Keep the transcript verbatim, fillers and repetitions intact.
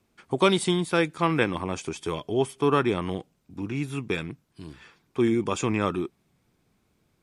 他に震災関連の話としては、オーストラリアのブリズベンという場所にある